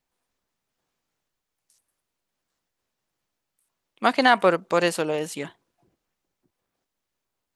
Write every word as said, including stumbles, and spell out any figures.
Más que nada por, por eso lo decía.